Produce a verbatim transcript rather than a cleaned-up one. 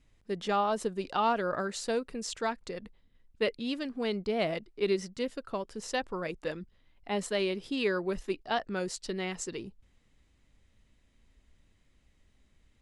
The jaws of the otter are so constructed that even when dead, it is difficult to separate them, as they adhere with the utmost tenacity.